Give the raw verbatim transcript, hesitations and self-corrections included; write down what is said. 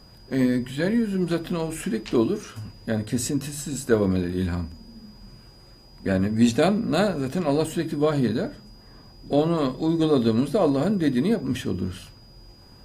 Ee, güzel yüzüm zaten o sürekli olur. Yani kesintisiz devam eder ilham. Yani vicdanla zaten Allah sürekli vahiy eder. Onu uyguladığımızda Allah'ın dediğini yapmış oluruz.